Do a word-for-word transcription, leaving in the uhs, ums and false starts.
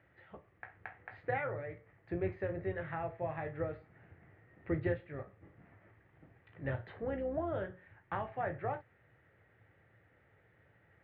steroid to make seventeen alpha hydroxyprogesterone. Now twenty-one alpha hydroxy